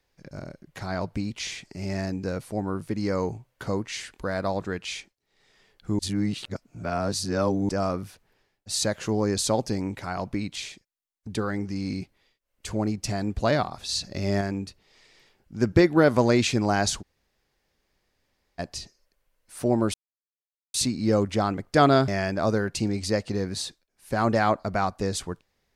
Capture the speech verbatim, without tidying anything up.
uh, Kyle Beach and uh, former video coach Brad Aldrich, who of sexually assaulting Kyle Beach during the twenty ten playoffs. And the big revelation last week at former C E O John McDonough and other team executives found out about this, were